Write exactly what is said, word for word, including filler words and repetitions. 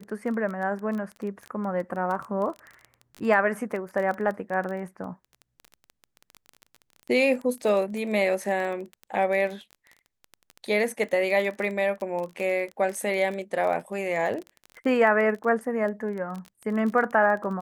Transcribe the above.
tú siempre me das buenos tips como de trabajo y a ver si te gustaría platicar de esto. Sí, justo, dime, o sea, a ver, ¿quieres que te diga yo primero como que cuál sería mi trabajo ideal? Sí, a ver, ¿cuál sería el tuyo? Si no importara como